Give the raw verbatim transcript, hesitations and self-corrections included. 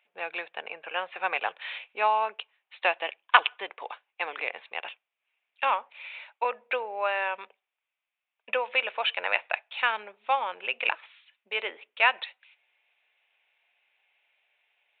Vi har glutenintolerans i familjen. Jag stöter alltid på emulgeringsmedel. Ja, och då, då ville forskarna veta, kan vanlig glass berikad